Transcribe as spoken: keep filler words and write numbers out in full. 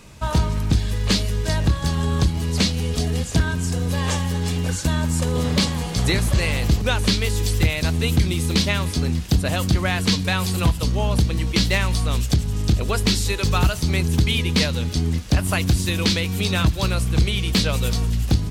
Dear Stan, you got some issues, Stan. I think you need some counseling to help your ass from bouncing off the walls when you get down some. And what's the shit about us meant to be together? That type of shit'll make me not want us to meet each other.